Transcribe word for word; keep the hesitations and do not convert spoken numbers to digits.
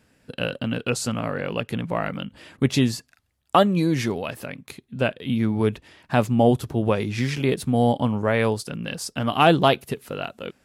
a, a scenario, like an environment, which is unusual, I think, that you would have multiple ways. Usually it's more on rails than this, and I liked it for that, though.